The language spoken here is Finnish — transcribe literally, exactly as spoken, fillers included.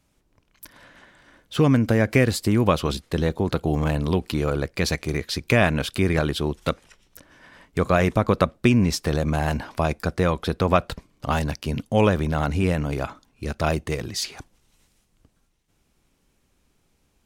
Suomentaja Kersti Juva suosittelee Kultakuumeen lukijoille kesäkirjaksi käännöskirjallisuutta, joka ei pakota pinnistelemään, vaikka teokset ovat ainakin olevinaan hienoja ja taiteellisia.